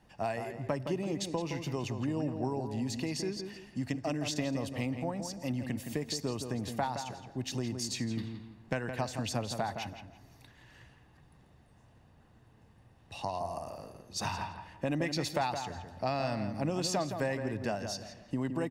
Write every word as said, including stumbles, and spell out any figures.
Uh, by getting exposure to those real-world use cases, you can understand those pain points and you can fix those things faster, which leads to better customer satisfaction. Pause. And it makes us faster. Um, I know this sounds vague, but it does. We break